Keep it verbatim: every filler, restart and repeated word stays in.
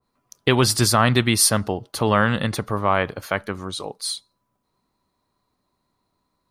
It was designed to be simple to learn and to provide effective results.